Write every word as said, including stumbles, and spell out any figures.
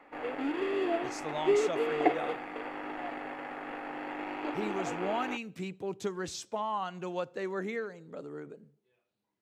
It's the long-suffering of God. He was wanting people to respond to what they were hearing, Brother Reuben.